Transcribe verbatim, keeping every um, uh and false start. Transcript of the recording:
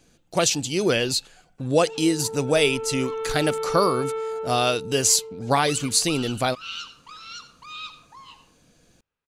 question to you is, what is the way to kind of curb uh, this rise we've seen in violence?